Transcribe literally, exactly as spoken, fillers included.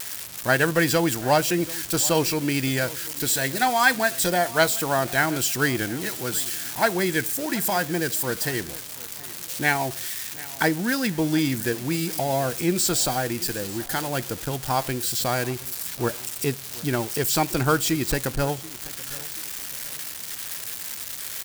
Right? Everybody's always rushing to social media to say, you know, I went to that restaurant down the street and it was, I waited forty-five minutes for a table. Now, I really believe that we are in society today. We're kind of like the pill popping society where it, you know, if something hurts you, you take a pill.